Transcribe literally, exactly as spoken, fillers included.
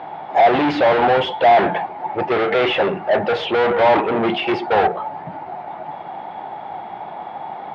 Alice almost stamped with irritation at the slow drawl in which he spoke.